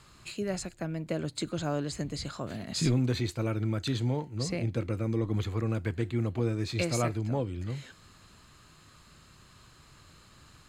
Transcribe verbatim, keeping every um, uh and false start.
dirigida exactamente a los chicos, adolescentes y jóvenes. Sí, un desinstalar el machismo, ¿no? Sí. Interpretándolo como si fuera una app que uno puede desinstalar Exacto. de un móvil, ¿no?